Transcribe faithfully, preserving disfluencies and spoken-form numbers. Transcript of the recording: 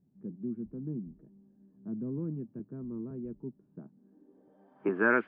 дуже тоненька, а долоня така мала, як у пса. І зараз